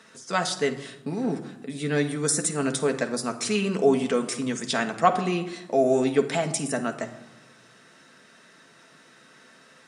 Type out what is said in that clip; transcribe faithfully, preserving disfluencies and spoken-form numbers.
thrush, then, ooh, you know, you were sitting on a toilet that was not clean, or you don't clean your vagina properly, or your panties are not that